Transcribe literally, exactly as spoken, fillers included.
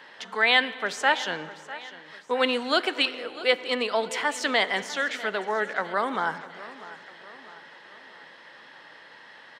grand procession. But when you look at the in the Old Testament and search for the word aroma,